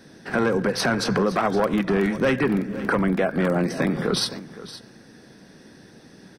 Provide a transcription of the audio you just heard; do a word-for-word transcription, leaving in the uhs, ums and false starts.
a little bit sensible about what you do. They didn't come and get me or anything, because